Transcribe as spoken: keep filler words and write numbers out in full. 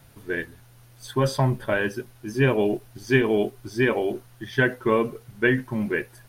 nouvelle. soixante-treize, zéro zéro zéro Jacob Belcombette